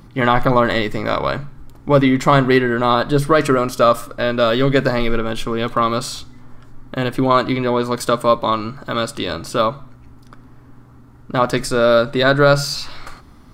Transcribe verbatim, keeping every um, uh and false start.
You're not going to learn anything that way. Whether you try and read it or not, just write your own stuff, and uh, you'll get the hang of it eventually, I promise. And if you want, you can always look stuff up on M S D N. So now it takes uh, the address.